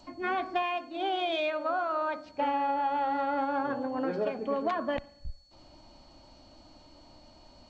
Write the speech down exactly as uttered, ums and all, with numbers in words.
Наша девочка, ну, ну, сейчас слово.